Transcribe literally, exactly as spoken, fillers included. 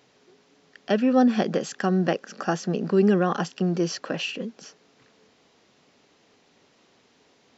everyone had that scumbag classmate going around asking these questions